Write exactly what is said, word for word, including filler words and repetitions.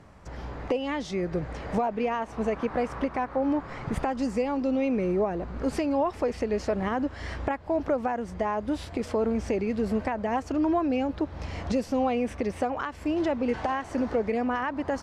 tem agido. Vou abrir aspas aqui para explicar como está dizendo no e-mail. Olha, o senhor foi selecionado para comprovar os dados que foram inseridos no cadastro no momento de sua inscrição, a fim de habilitar-se no programa habitacional